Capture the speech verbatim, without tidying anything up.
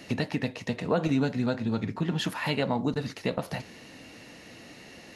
تك تك تك واجري واجري واجري واجري، كل ما اشوف حاجه موجوده في الكتاب افتح